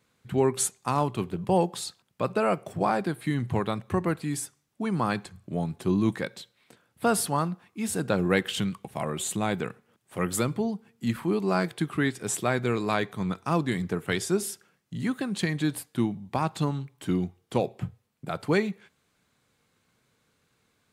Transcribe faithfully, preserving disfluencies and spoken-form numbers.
It works out of the box, but there are quite a few important properties we might want to look at. First one is a direction of our slider. For example, if we would like to create a slider like on audio interfaces, you can change it to bottom to top. That way,